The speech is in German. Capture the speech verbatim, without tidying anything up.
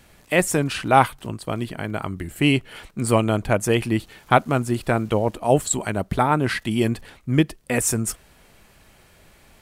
Essenschlacht, und zwar nicht eine am Buffet, sondern tatsächlich hat man sich dann dort auf so einer Plane stehend mit Essens